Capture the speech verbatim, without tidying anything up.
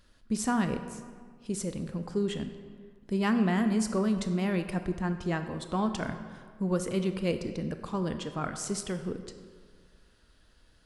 Besides, he said in conclusion, the young man is going to marry Capitan Tiago's daughter, who was educated in the college of our sisterhood.